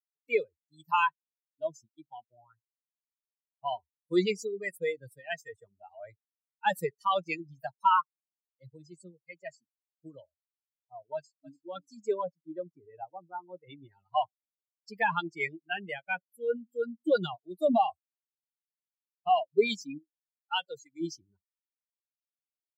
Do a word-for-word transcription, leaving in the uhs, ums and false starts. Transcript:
对的，其他拢是一般般的。吼、哦，分析师要找就找爱找上高的，爱找头前二十趴的分析师，迄才是普罗。哦，我我我至少我是其中一个啦，我毋讲我第一名啦吼。即个行情咱掠甲准准准哦，有准无？吼、哦，尾型啊，就是尾型啦。